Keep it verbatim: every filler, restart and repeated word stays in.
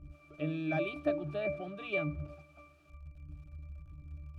en la lista que ustedes pondrían